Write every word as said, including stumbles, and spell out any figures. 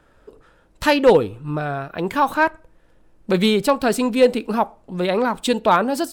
thay đổi mà Ánh khao khát. Bởi vì trong thời sinh viên thì cũng học về Ánh là học chuyên toán, nó rất